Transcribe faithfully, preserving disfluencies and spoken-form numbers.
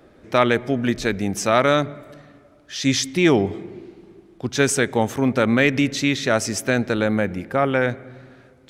spitale publice din țară și știu cu ce se confruntă medicii și asistentele medicale,